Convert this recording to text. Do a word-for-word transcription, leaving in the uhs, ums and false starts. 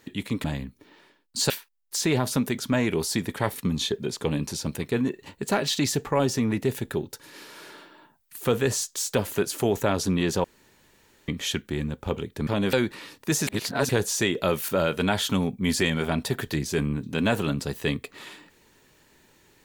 you can make. So see how something's made or see the craftsmanship that's gone into something. And it, it's actually surprisingly difficult. For this stuff that's four thousand years old, should be in the public domain. Kind of, so this is as courtesy of uh, the National Museum of Antiquities in the Netherlands, I think.